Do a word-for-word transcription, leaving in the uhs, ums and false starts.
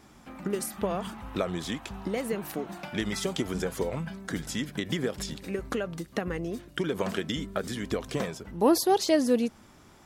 Le sport, la musique, les infos. L'émission qui vous informe, cultive et divertit. Le club de Tamani. Tous les vendredis à dix-huit heures quinze. Bonsoir chers auditeurs.